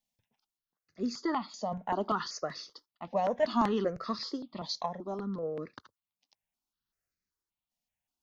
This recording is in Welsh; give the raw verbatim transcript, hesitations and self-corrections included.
Eisteddasom ar y glaswellt a gweld yr haul yn colli dros orwel y môr.